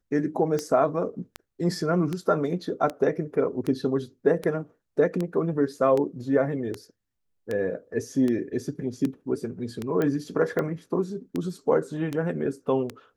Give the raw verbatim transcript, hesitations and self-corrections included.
ele começava ensinando justamente a técnica, o que ele chamou de técnica, técnica universal de arremesso. É, esse, esse princípio que você me ensinou existe praticamente em todos os esportes de, de arremesso. Então,